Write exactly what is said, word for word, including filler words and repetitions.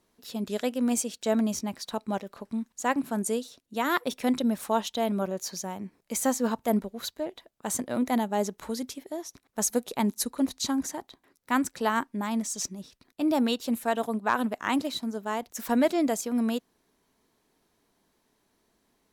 die regelmäßig Germany's Next Topmodel gucken, sagen von sich, ja, ich könnte mir vorstellen, Model zu sein. Ist das überhaupt ein Berufsbild, was in irgendeiner Weise positiv ist, was wirklich eine Zukunftschance hat? Ganz klar, nein, ist es nicht. In der Mädchenförderung waren wir eigentlich schon so weit, zu vermitteln, dass junge Mädchen